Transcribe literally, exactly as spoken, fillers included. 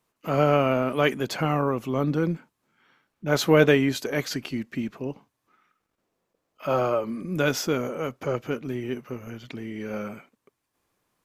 Uh, like the Tower of London. That's where they used to execute people. Um, that's a, a perfectly, perfectly uh,